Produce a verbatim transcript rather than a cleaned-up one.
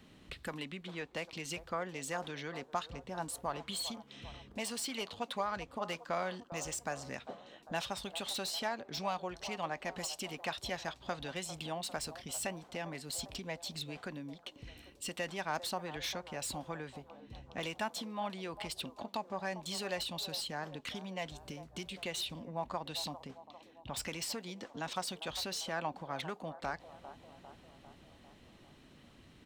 comme les bibliothèques, les écoles, les aires de jeux, les parcs, les terrains de sport, les piscines, mais aussi les trottoirs, les cours d'école, les espaces verts. L'infrastructure sociale joue un rôle clé dans la capacité des quartiers à faire preuve de résilience face aux crises sanitaires, mais aussi climatiques ou économiques, c'est-à-dire à absorber le choc et à s'en relever. Elle est intimement liée aux questions contemporaines d'isolation sociale, de criminalité, d'éducation ou encore de santé. Lorsqu'elle est solide, l'infrastructure sociale encourage le contact,